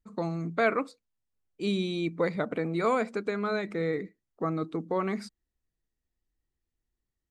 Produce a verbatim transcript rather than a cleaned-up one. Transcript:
con perros y pues aprendió este tema de que cuando tú pones